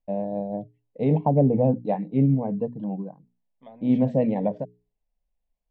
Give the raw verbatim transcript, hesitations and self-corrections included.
آه، ايه الحاجه اللي جاهز، يعني ايه المعدات اللي موجوده عندك؟ ما ايه عنديش مثلا، اي. يعني لو